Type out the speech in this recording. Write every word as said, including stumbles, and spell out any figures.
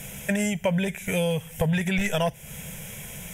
any public, uh, publicly